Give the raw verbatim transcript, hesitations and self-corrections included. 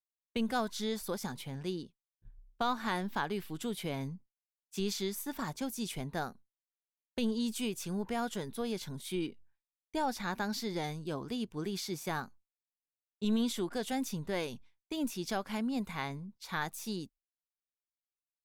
并告知所享权利，包含法律扶助权、即时司法救济权等，并依据勤务标准作业程序调查当事人有利不利事项。移民署各专勤队定期召开面谈、查气